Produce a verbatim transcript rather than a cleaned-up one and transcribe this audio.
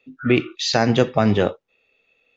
B. Sancho Panza.